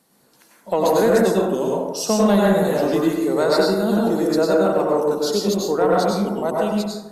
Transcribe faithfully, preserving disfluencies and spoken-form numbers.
Els drets d'autor són l'eina jurídica bàsica utilitzada per a la protecció dels programes informàtics